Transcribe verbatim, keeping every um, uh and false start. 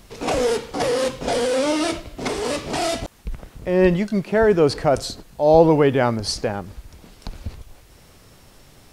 And you can carry those cuts all the way down the stem.